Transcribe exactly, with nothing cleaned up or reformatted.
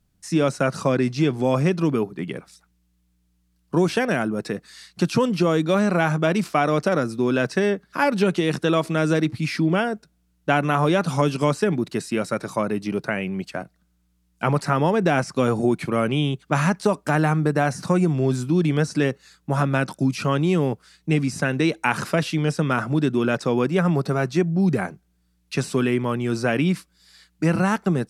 سیاست خارجی واحد رو به عهده گرفتن. روشنه البته که چون جایگاه رهبری فراتر از دولته، هر جا که اختلاف نظری پیش اومد در نهایت حاج قاسم بود که سیاست خارجی رو تعیین میکرد. اما تمام دستگاه حکمرانی و حتی قلم به دستهای مزدوری مثل محمد قوچانی و نویسنده اخفشی مثل محمود دولت‌آبادی هم متوجه بودن که سلیمانی و ظریف به رغم